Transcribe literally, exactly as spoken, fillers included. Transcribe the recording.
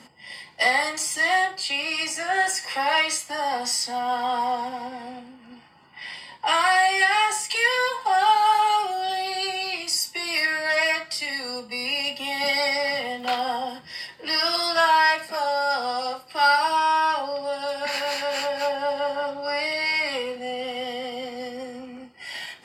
and sent Jesus Christ the Son. I ask you, Holy Spirit, to begin a new life of power within.